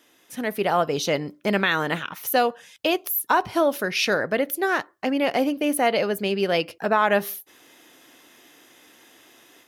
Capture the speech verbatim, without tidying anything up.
six hundred feet of elevation in a mile and a half. So it's uphill for sure, but it's not, I mean, I think they said it was maybe like about a